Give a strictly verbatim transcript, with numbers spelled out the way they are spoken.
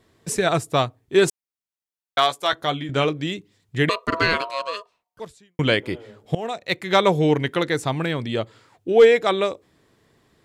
ਸਿਆਸਤ ਇਹ ਸਿਆਸਤ ਅਕਾਲੀ ਦਲ ਦੀ ਜਿਹੜੀ ਪ੍ਰਧਾਨਗੀ ਦੀ ਕੁਰਸੀ ਨੂੰ ਲੈ ਕੇ ਹੁਣ ਇੱਕ ਗੱਲ ਹੋਰ ਨਿਕਲ ਕੇ ਸਾਹਮਣੇ ਆਉਂਦੀ ਆ। ਉਹ ਇਹ ਗੱਲ